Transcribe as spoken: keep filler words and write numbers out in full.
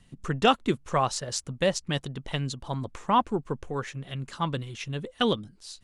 productive process, the best method depends upon the proper proportion and combination of elements.